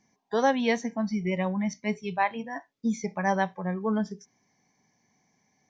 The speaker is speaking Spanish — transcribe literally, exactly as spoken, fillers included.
Todavía se considera una especie válida y separada por algunos expertos.